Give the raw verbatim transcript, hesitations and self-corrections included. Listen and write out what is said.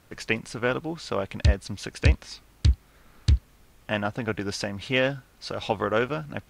sixteenths available, so I can add some sixteenths. And I think I'll do the same here, so I hover it over and I